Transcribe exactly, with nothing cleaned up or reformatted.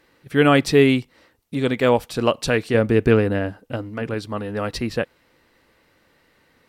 If you're in I T, you're going to go off to Tokyo and be a billionaire and make loads of money in the I T sector.